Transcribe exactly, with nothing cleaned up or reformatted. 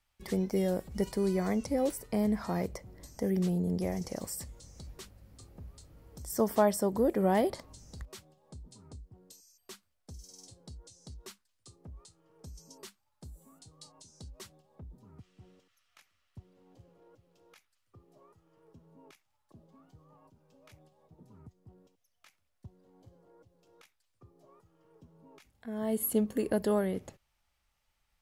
between the, the two yarn tails and hide the remaining yarn tails. So far so good, right? I simply adore it.